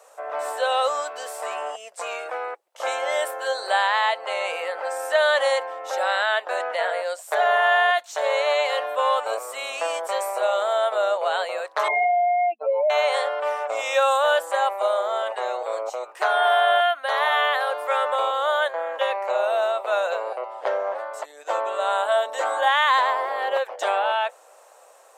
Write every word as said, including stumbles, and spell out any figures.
Sowed the seeds, you kissed the lightning. The sun had shined, but now you're searching for the seeds of summer while you're digging yourself under. Won't you come out from undercover to the blinding light of dark?